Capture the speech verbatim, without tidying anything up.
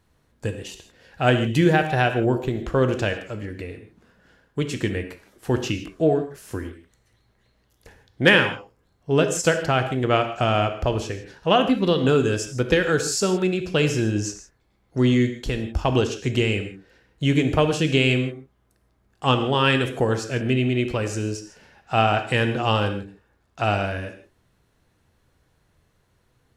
finished. Uh, you do have to have a working prototype of your game, which you could make for cheap or free. Now, let's start talking about uh, publishing. A lot of people don't know this, but there are so many places where you can publish a game. You can publish a game online, of course, at many, many places, uh, and on uh,